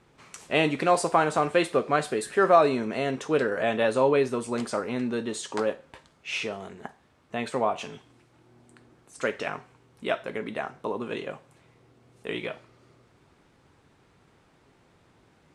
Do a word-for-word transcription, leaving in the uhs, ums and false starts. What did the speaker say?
And you can also find us on Facebook, MySpace, Pure Volume, and Twitter. And as always, those links are in the description. Thanks for watching. Straight down. Yep, they're going to be down below the video. There you go.